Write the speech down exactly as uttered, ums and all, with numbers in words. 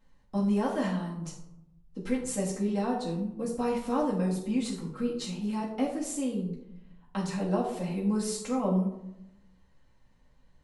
On the other hand, the Princess Guilliadun was by far the most beautiful creature he had ever seen, and her love for him was strong.